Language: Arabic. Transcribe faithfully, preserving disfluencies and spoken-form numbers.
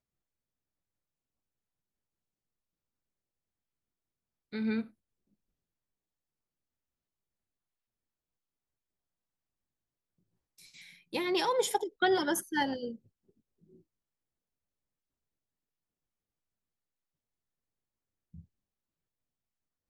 مهم. يعني اه مش فترة قلة بس ال...